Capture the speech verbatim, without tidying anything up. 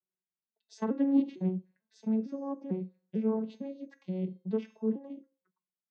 Сардонічний, сміт золотий, жовчний їдкий, дошкульний.